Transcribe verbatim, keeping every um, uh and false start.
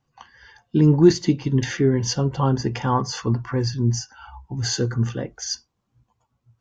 Linguistic inference sometimes accounts for the presence of a circumflex.